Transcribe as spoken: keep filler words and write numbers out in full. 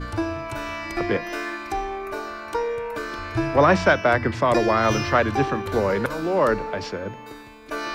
A bit. Well, I sat back and thought a while and tried a different ploy. Now, Lord, I said,